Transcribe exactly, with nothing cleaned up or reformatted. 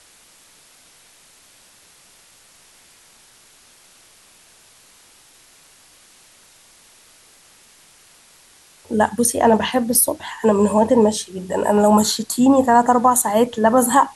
لا بصي، انا بحب الصبح، انا من هواة المشي جدا. انا لو مشيتيني ثلاث اربع ساعات لا بزهق